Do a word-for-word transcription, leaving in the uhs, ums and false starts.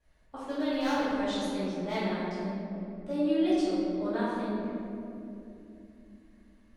Of the many other precious things in their mountain, they knew little or nothing.